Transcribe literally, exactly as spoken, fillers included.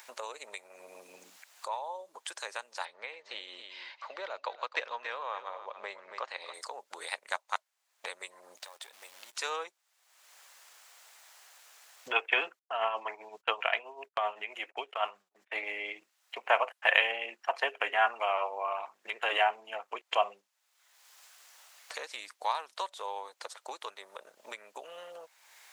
tới thì mình có một chút thời gian rảnh ấy, thì không biết là cậu có tiện không, nếu mà, mà bọn mình có thể có một buổi hẹn gặp mặt để mình trò chuyện, mình đi chơi. Được chứ, à, mình thường rảnh vào những dịp cuối tuần thì chúng ta có thể sắp xếp thời gian vào uh, những thời gian như là cuối tuần. Thế thì quá là tốt rồi. Thật cuối tuần thì mình cũng